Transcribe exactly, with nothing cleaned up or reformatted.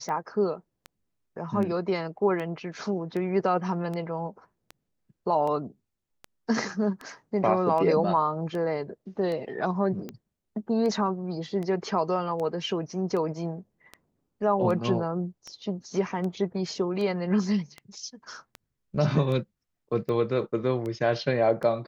侠客，然后有点过人之处，就遇到他们那种老那种老流氓之类的。对，然后第一场比试就挑断了我的手筋脚筋，让我只能去极寒之地修炼那种感觉。那我我的我的我的武侠生涯刚